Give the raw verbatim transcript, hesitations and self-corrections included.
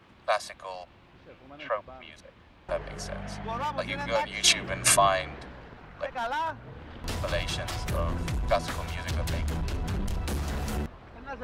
classical trope music. That makes sense. Like you can go on YouTube and find like compilations of classical music that make